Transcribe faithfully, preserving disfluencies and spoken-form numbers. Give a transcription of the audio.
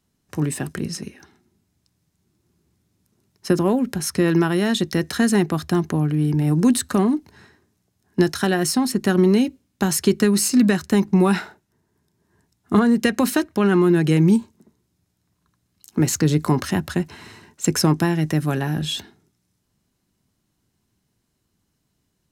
pour lui faire plaisir. C'est drôle parce que le mariage était très important pour lui, mais au bout du compte, notre relation s'est terminée parce qu'il était aussi libertin que moi. On n'était pas fait pour la monogamie. Mais ce que j'ai compris après, c'est que son père était volage.